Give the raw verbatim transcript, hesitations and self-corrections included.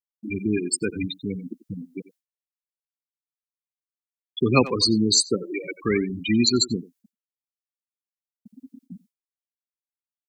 it is that He's doing to come again. So help us in this study, I pray in Jesus' name.